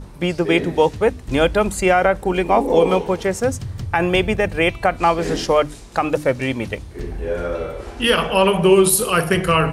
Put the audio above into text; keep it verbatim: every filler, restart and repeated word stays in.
be the way to work with. Near-term C R R cooling off, O M O purchases, and maybe that rate cut now is assured come the February meeting. Yeah, yeah, all of those I think are